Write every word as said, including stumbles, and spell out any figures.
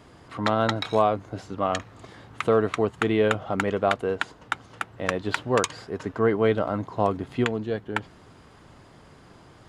for mine. That's why this is my third or fourth video I made about this, and it just works. It's a great way to unclog the fuel injector.